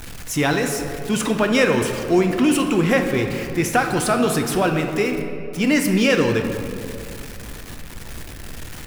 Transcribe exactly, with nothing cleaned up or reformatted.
Si Alex, tus compañeros o incluso tu jefe te está acosando sexualmente, tienes miedo de...